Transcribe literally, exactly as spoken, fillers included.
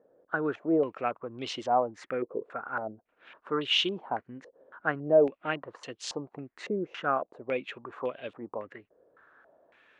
I was real glad when Missus Allen spoke up for Anne, for if she hadn't, I know I'd have said something too sharp to Rachel before everybody.